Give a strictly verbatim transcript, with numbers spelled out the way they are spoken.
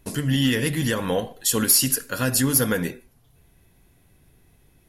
publiés régulièrement sur le site Radio Zamaneh.